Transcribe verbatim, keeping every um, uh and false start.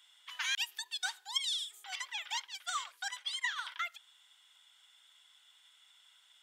¡Estúpidos bullies! ¡Puedo perder eso! ¡Solo mira!